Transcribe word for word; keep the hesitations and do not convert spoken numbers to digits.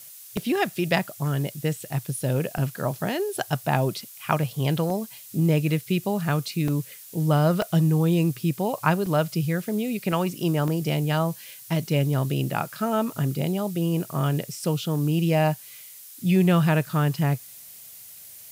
If you have feedback on this episode of Girlfriends about how to handle negative people, how to love annoying people, I would love to hear from you. You can always email me, Danielle at danielle bean dot com. I'm Danielle Bean on social media. You know how to contact